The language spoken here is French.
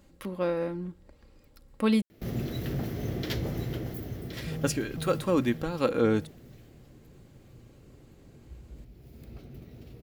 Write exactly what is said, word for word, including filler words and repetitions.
pour, euh, pour les... Parce que toi, toi au départ, euh,